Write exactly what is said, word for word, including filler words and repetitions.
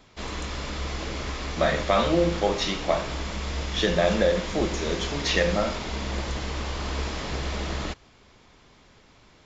买房屋头期款是男人负责出钱吗？